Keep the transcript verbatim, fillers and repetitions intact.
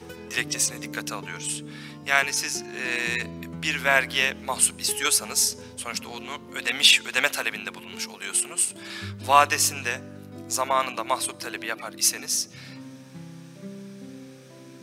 dilekçesine dikkate alıyoruz. Yani siz e, bir vergiye mahsup istiyorsanız sonuçta onu ödemiş, ödeme talebinde bulunmuş oluyorsunuz. Vadesinde, zamanında mahsup talebi yapar iseniz